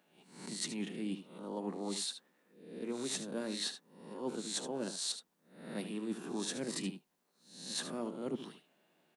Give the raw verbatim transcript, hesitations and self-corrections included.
continued he, in a lowered voice. In recent days, Lord of His Holiness, may he live through eternity, has failed notably.